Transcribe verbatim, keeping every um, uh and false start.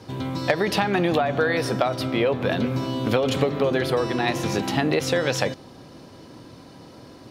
Every time a new library is about to be open, Village Book Builders organizes a ten day service activity.